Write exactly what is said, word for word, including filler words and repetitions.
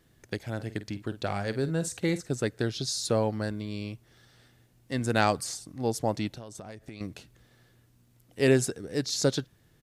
they kind of take a deeper dive in this case, because like there's just so many ins and outs, little small details. I think it is it's such a